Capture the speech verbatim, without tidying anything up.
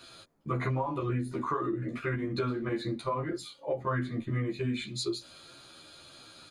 The commander leads the crew, including designating targets, operating communication systems,